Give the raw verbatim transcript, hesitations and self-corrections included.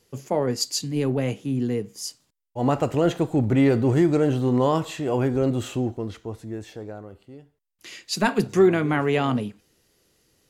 the forests near where he lives. A Mata Atlântica cobria do Rio Grande do Norte ao Rio Grande do Sul quando os portugueses chegaram aqui. So that was Bruno Mariani.